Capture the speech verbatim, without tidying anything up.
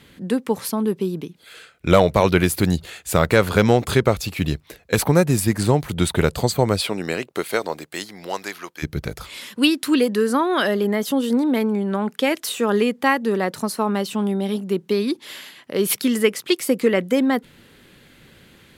deux pour cent de P I B. Là, on parle de l'Estonie. C'est un cas vraiment très particulier. Est-ce qu'on a des exemples de ce que la transformation numérique peut faire dans des pays moins développés, peut-être ? Oui, tous les deux ans, les Nations Unies mènent une enquête sur l'état de la transformation numérique des pays. Et ce qu'ils expliquent, c'est que la dématérialisation